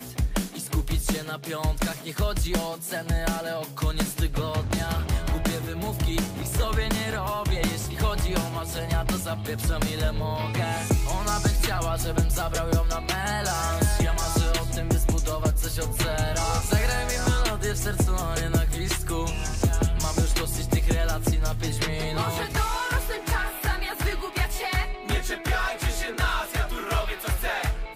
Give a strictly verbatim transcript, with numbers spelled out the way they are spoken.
i skupić się na piątkach. Nie chodzi o ceny, ale o koniec tygodnia. Głupie wymówki, ich sobie nie robię. Jeśli chodzi o marzenia, to zapieprzam ile mogę. Ona by chciała, żebym zabrał ją na melanż. Ja marzę o tym, by zbudować coś od zera. Zagraj mi melodię w sercu, a nie na gwizdku. Mam już dosyć tych relacji na pięć minut. Może dorosnąć czas, zamiast wygłupiać się. Nie czepiajcie się nas, ja tu robię co chcę.